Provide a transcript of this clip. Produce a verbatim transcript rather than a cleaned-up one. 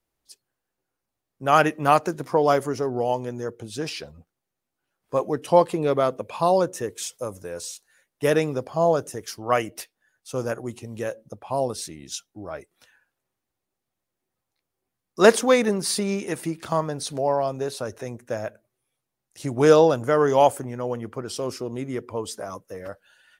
Not, not that the pro-lifers are wrong in their position, but we're talking about the politics of this, getting the politics right so that we can get the policies right. Let's wait and see if he comments more on this. I think that he will, and very often, you know, when you put a social media post out there,